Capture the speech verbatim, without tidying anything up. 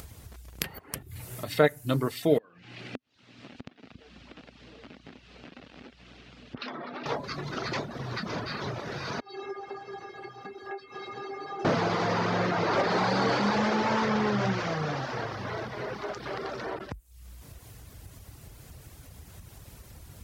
Effect number four.